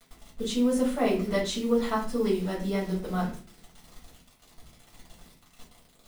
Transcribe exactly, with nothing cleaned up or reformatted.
but she was afraid that she would have to leave at the end of the month.